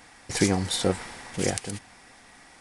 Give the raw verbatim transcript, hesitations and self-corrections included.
three ohms of reactant.